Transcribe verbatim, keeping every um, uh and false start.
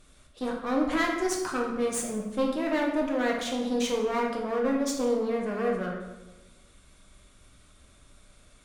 He unpacked his compass and figured out the direction he should walk in order to stay near the river.